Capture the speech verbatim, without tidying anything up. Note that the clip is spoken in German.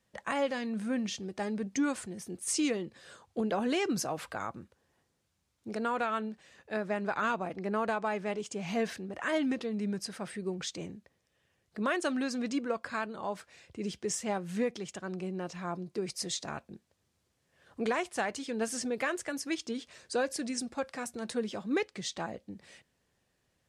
Mit all deinen Wünschen, mit deinen Bedürfnissen, Zielen und auch Lebensaufgaben. Genau daran äh, werden wir arbeiten. Genau dabei werde ich dir helfen, mit allen Mitteln, die mir zur Verfügung stehen. Gemeinsam lösen wir die Blockaden auf, die dich bisher wirklich daran gehindert haben, durchzustarten. Und gleichzeitig, und das ist mir ganz, ganz wichtig, sollst du diesen Podcast natürlich auch mitgestalten.